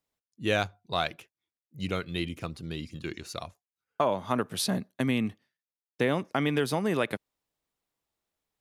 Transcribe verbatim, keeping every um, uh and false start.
Yeah, like, you don't need to come to me, you can do it yourself. Oh, one hundred percent. I mean, they don't I mean, there's only, like, a